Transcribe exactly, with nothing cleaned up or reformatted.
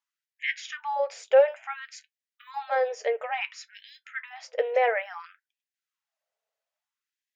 Vegetables, stone fruits, almonds, and grapes were all produced in Marion.